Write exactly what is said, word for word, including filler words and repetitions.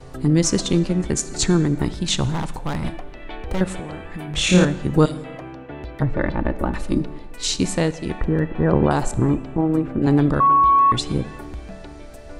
and Missus Jenkins is determined that he shall have quiet. Therefore, I am sure he will," Arthur added, laughing. "She says he appeared ill last night, only from the number of years he had